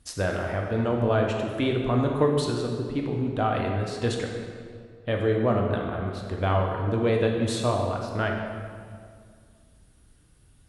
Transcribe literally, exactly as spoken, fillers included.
Then I have been obliged to feed upon the corpses of the people who die in this district. Every one of them I must devour in the way that you saw last night.